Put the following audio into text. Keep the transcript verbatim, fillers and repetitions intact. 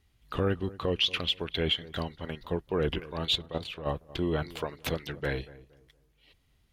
Caribou Coach Transportation Company Incorporated runs a bus route to and from Thunder Bay.